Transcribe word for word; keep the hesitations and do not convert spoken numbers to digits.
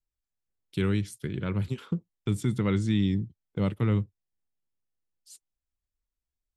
Quiero este, ir al baño. Entonces, ¿te parece si te marco luego?